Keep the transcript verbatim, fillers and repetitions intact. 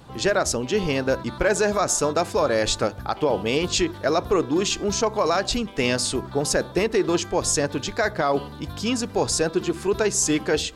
geração de renda e preservação da floresta. Atualmente, ela produz um chocolate intenso, com setenta e dois por cento de cacau e quinze por cento de frutas secas